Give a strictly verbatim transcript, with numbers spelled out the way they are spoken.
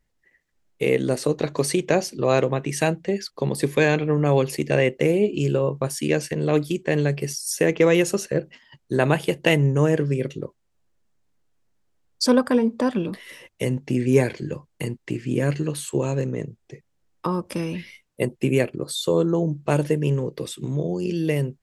Eh, las otras cositas, los aromatizantes, como si fueran una bolsita de té y lo vacías en la ollita en la que sea que vayas a hacer. La magia está en no hervirlo, Solo calentarlo. entibiarlo, entibiarlo suavemente, Ok. entibiarlo solo un par de minutos, muy lento.